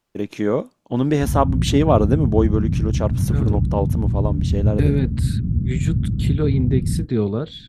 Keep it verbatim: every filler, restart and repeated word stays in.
gerekiyor. Onun bir hesabı bir şeyi vardı değil mi? Boy bölü kilo çarpı sıfır nokta altı mı falan bir şeyler. Evet. Vücut kilo indeksi diyorlar.